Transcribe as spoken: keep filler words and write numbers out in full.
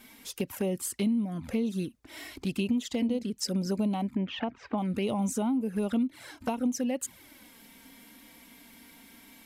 Gipfels in Montpellier. Die Gegenstände, die zum sogenannten Schatz von Béhanzin gehören, waren zuletzt